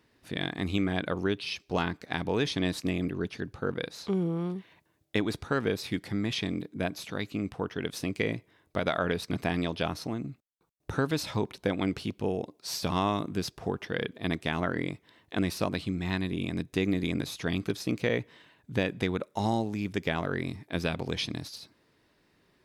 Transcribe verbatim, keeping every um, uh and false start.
and he met a rich black abolitionist named Richard Purvis. Mm-hmm. It was Purvis who commissioned that striking portrait of Cinque by the artist Nathaniel Jocelyn. Purvis hoped that when people saw this portrait in a gallery and they saw the humanity and the dignity and the strength of Cinque, that they would all leave the gallery as abolitionists.